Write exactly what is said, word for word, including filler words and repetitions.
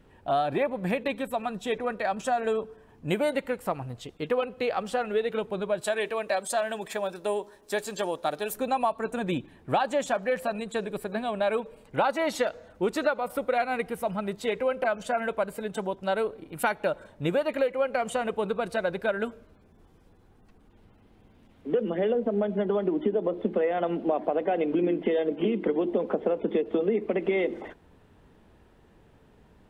రేపు భేటీకి సంబంధించి ఎటువంటి అంశాలు నివేదికకు సంబంధించి ఎటువంటి అంశాలను నివేదికలో పొందుపరిచారు, ఎటువంటి అంశాలను ముఖ్యమంత్రితో చర్చించబోతున్నారు తెలుసుకుందాం. మా ప్రతినిధి రాజేష్ అప్డేట్స్ అందించేందుకు సిద్ధంగా ఉన్నారు. రాజేష్, ఉచిత బస్సు ప్రయాణానికి సంబంధించి ఎటువంటి అంశాలను పరిశీలించబోతున్నారు? ఇన్ఫాక్ట్ నివేదికలో ఎటువంటి అంశాలను పొందుపరిచారు అధికారులు? అంటే మహిళలకు సంబంధించినటువంటి ఉచిత బస్సు ప్రయాణం పథకాన్ని ఇంప్లిమెంట్ చేయడానికి ప్రభుత్వం కసరత్తు చేస్తుంది. ఇప్పటికే